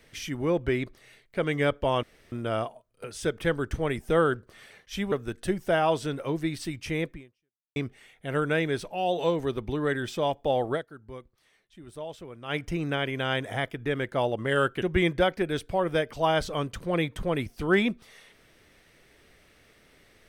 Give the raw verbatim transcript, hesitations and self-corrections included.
She will be coming up on uh, September twenty-third. She was of the two thousand O V C championship team, and her name is all over the Blue Raiders softball record book. She was also a nineteen ninety-nine Academic All-American. She'll be inducted as part of that class on twenty twenty-three.